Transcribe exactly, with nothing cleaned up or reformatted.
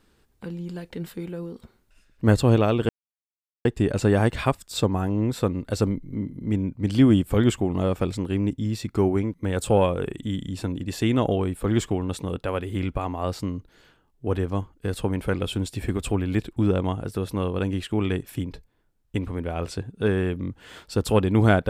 og lige lagt en føler ud. Men jeg tror heller aldrig rigtigt, altså jeg har ikke haft så mange sådan, altså min, mit liv i folkeskolen er i hvert fald sådan rimelig easy going, men jeg tror i, i, sådan, i de senere år i folkeskolen og sådan noget, der var det hele bare meget sådan whatever. Jeg tror mine forældre synes, de fik utrolig lidt ud af mig, altså det var sådan noget, hvordan gik skole i dag? Fint. Ind på mit værelse. Øhm, så jeg tror, det er nu her, at